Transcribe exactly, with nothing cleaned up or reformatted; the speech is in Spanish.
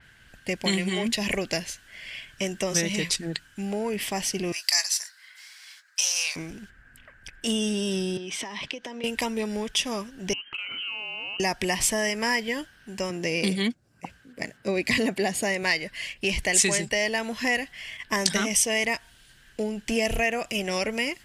te pone Ujú. muchas rutas, Ve entonces qué es chévere. muy fácil ubicarse. Em, y sabes que también cambió mucho de la Plaza de Mayo, donde, Ujú. bueno, ubican la Plaza de Mayo y está el Sí, sí. Puente de la Mujer. Antes Ajá. eso era un tierrero enorme